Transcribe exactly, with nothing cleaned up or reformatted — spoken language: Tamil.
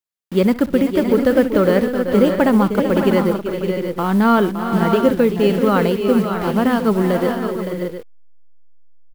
எனக்கு பிடித்த புத்தகத்தொடர் திரைப்படமாக்கப்படுகிறது. ஆனால் நடிகர்கள் தேர்வு அனைத்தும் தவறாக உள்ளது.